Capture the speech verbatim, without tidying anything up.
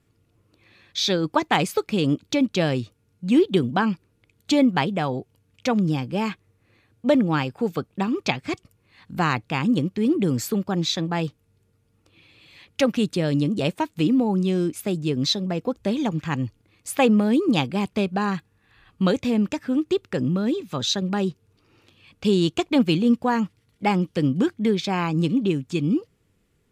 Sự quá tải xuất hiện trên trời, dưới đường băng, trên bãi đậu, trong nhà ga, bên ngoài khu vực đón trả khách và cả những tuyến đường xung quanh sân bay. Trong khi chờ những giải pháp vĩ mô như xây dựng sân bay quốc tế Long Thành, xây mới nhà ga T ba, mở thêm các hướng tiếp cận mới vào sân bay, thì các đơn vị liên quan đang từng bước đưa ra những điều chỉnh